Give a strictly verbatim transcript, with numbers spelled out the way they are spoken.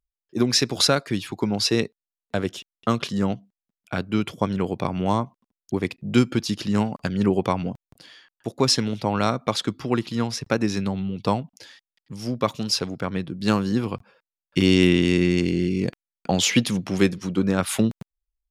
Et donc, c'est pour ça qu'il faut commencer avec un client à deux à trois mille euros par mois ou avec deux petits clients à mille euros par mois. Pourquoi ces montants-là ? Parce que pour les clients, ce n'est pas des énormes montants. Vous, par contre, ça vous permet de bien vivre. Et ensuite, vous pouvez vous donner à fond